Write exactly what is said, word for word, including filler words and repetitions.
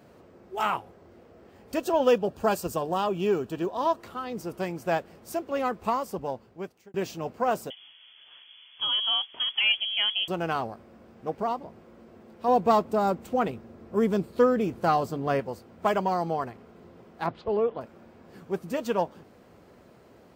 Wow. Digital label presses allow you to do all kinds of things that simply aren't possible with traditional presses. In an hour, no problem. How about uh, twenty or even thirty thousand labels by tomorrow morning? Absolutely. With digital,